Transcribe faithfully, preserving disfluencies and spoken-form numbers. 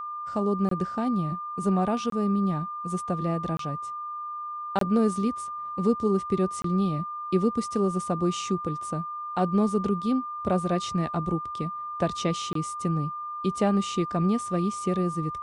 Холодное дыхание, замораживая меня, заставляя дрожать. Одно из лиц выплыло вперед сильнее и выпустило за собой щупальца, одно за другим прозрачные обрубки, торчащие из стены и тянущие ко мне свои серые завитки.